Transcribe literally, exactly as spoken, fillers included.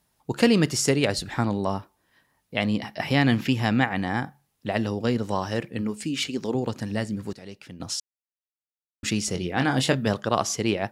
وكلمة السريعة سبحان الله يعني أحيانا فيها معنى لعله غير ظاهر، إنه في شيء ضرورة لازم يفوت عليك في النص، شيء سريع. أنا أشبه القراءة السريعة